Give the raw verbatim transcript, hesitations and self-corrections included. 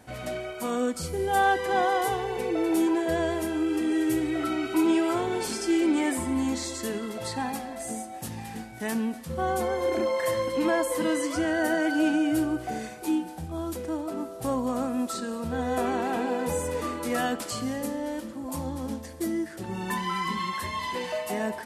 Choć lata minęły, miłości nie zniszczył czas. Ten park nas rozdzielił i oto połączył nas. Jak ciepło twych rąk, jak